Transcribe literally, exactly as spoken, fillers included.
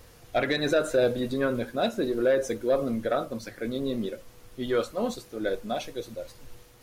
Организация Объединенных Наций является главным гарантом сохранения мира; ее основу составляют наши государства.